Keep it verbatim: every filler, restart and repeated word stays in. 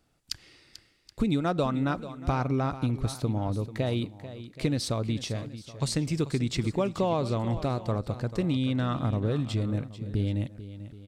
Quindi una donna parla in questo modo, ok? Che ne so, dice: ho sentito che dicevi qualcosa, ho notato la tua catenina, a roba del genere. Bene.